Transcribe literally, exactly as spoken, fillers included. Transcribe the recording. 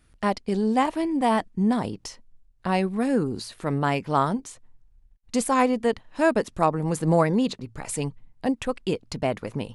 At eleven that night, I rose from my glance, decided that Herbert's problem was the more immediately pressing, and took it to bed with me.